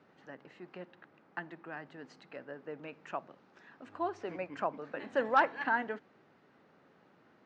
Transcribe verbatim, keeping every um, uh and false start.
that if you get undergraduates together, they make trouble. Of course they make trouble, but it's the right kind of